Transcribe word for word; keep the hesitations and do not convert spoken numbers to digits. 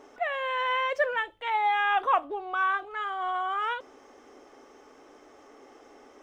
แกฉันรักแกขอบคุณมากนะ